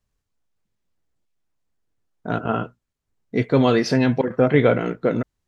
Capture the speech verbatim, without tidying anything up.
Ajá. Y es como dicen en Puerto Rico, no, no